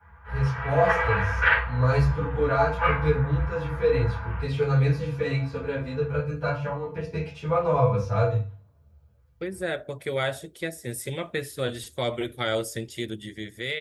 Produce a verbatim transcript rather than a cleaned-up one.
respostas, mas procurar tipo, perguntas diferentes, tipo, questionamentos diferentes sobre a vida para tentar achar uma perspectiva nova, sabe? Pois é, porque eu acho que assim, se uma pessoa descobre qual é o sentido de viver,